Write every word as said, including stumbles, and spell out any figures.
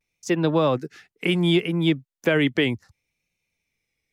in the world, in your in your very being.